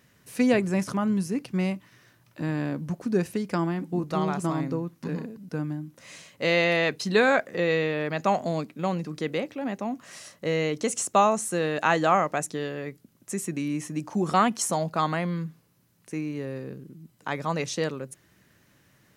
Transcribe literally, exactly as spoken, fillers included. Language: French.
filles avec des instruments de musique, mais euh, beaucoup de filles quand même autour dans, la dans d'autres euh, mm-hmm. domaines. Euh, Puis là, euh, mettons, on, là, on est au Québec, là, mettons. Euh, qu'est-ce qui se passe euh, ailleurs? Parce que, tu sais, c'est des, c'est des courants qui sont quand même, tu sais, euh, à grande échelle, là.